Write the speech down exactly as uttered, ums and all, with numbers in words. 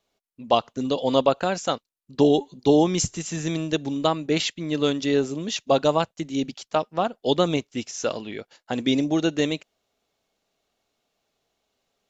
Baktığında ona bakarsan Doğu, Doğu mistisizminde bundan beş bin yıl önce yazılmış Bhagavad Gita diye bir kitap var. O da Matrix'i alıyor. Hani benim burada demek